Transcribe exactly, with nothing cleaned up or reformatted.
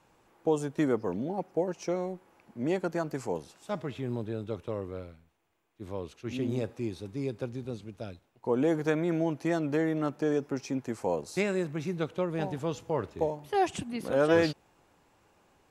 pozitive për mua, por që mjekët janë tifozë. Sa përqind mund të jenë doktorëve tifozë? Kështu që një ti, se ti jetë tërë ditë në spital. Kolegët e mi mund të jenë deri në tetëdhjetë përqind tifozë. tetëdhjetë përqind doktorëve janë tifozë sporti? Po. Se është çuditshme.